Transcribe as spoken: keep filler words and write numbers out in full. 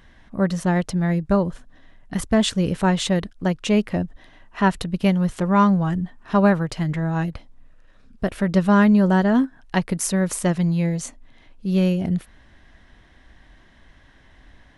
or desire to marry both, especially if I should, like Jacob, have to begin with the wrong one, however tender-eyed. But for divine Yoletta, I could serve seven years, yea, and